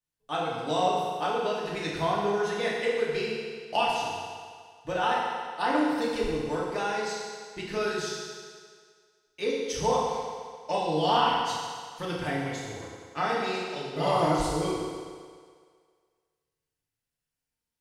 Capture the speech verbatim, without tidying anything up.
I would love, I would love it to be the Condors again. It would be awesome. But I, I don't think it would work, guys, because it took a lot for the Penguins to work. I mean, a lot. Oh, absolutely.